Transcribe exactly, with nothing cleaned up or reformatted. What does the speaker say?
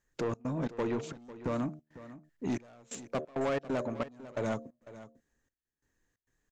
¿no? El pollo frito, ¿no? Y las Tupperware la acompañan para, para